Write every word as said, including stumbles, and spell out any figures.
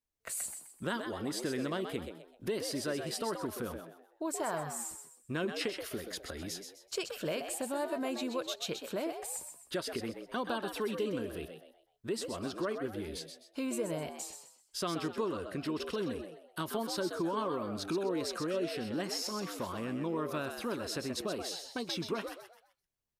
That one is still in the making. This is a historical film. What else? No chick flicks, please. Chick flicks? Have I ever made you watch chick flicks? Just kidding. How about a three D movie? This one has great reviews. Who's in it? Sandra Bullock and George Clooney. Alfonso Cuarón's glorious creation, less sci-fi and more of a thriller set in space. Makes you breath.